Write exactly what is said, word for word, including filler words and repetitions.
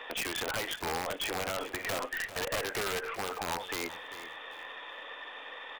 She was in high school, and she went on to become an editor at Flint Hall C.